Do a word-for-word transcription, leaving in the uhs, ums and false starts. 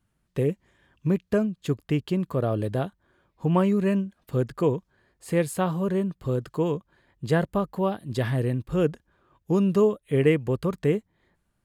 ᱛᱮ ᱢᱤᱫᱴᱟᱝ ᱪᱩᱠᱛᱤ ᱠᱤᱱ ᱠᱚᱨᱟᱣ ᱞᱮᱫᱟ ᱾ ᱦᱩᱢᱟᱭᱩᱱ ᱨᱮᱱ ᱯᱷᱟᱹᱫᱽ ᱠᱚ ᱥᱮᱨᱥᱟᱦᱚ ᱨᱮᱱ ᱯᱷᱟᱹᱫᱽ ᱠᱚ ᱡᱟᱨᱯᱟ ᱠᱚᱣᱟ, ᱡᱟᱦᱟᱭ ᱨᱮᱱ ᱯᱷᱟᱹᱫᱽ ᱩᱱᱫᱚ ᱮᱲᱮ ᱵᱚᱛᱚᱨ ᱛᱮ